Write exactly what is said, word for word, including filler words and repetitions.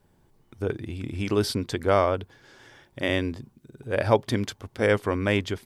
that he, he listened to God, and that helped him to prepare for a major